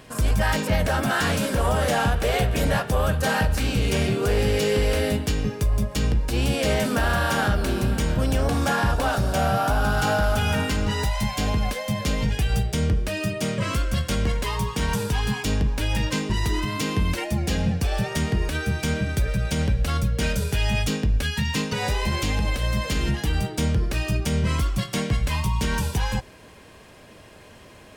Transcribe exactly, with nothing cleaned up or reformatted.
Sikatedwa mainoya baby ndapota tiwe tiye mami kunyumba kwanga